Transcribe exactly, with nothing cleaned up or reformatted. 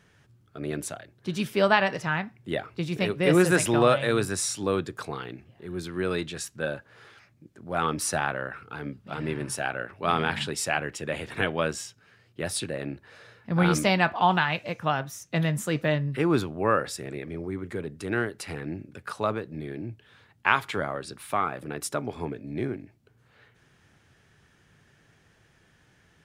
on the inside. Did you feel that at the time? Yeah. Did you think it, this it was this low, It was this slow decline. Yeah. It was really just the, wow, I'm sadder. I'm yeah. I'm even sadder. Well, I'm actually sadder today than I was yesterday. And And were you um, staying up all night at clubs and then sleeping? It was worse, Annie. I mean, we would go to dinner at ten, the club at noon, after hours at five, and I'd stumble home at noon.